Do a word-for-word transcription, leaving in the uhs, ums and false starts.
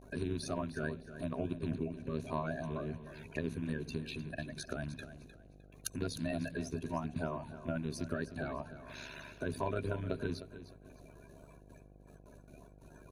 who so ungate, and all the people, both high and low, gave him their attention and exclaimed, "This man is the divine power, known as the Great Power." They followed him because